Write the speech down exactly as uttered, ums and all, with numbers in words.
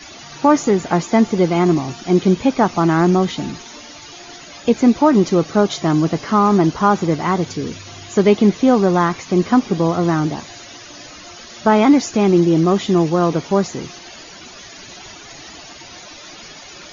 Horses are sensitive animals and can pick up on our emotions. It's important to approach them with a calm and positive attitude, so they can feel relaxed and comfortable around us. By understanding the emotional world of horses,